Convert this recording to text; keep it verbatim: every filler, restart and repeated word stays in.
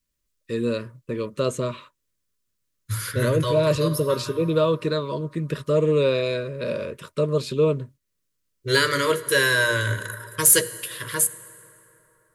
ايه ده، انت جاوبتها صح. ده انا قلت بقى عشان توقعتها انت بصراحة. برشلوني بقى وكده بقى ممكن تختار آه، تختار برشلونة. لا، ما انا قلت آه، حاسك حاسس